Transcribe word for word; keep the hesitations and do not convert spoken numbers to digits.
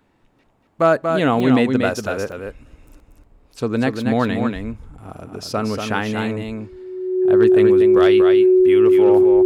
But, but you know, you we know, made, we the, made best the best of it. Of it. So the next, so the next morning, morning uh, the, uh, sun, the sun was shining, shining everything, everything was bright, bright beautiful. beautiful.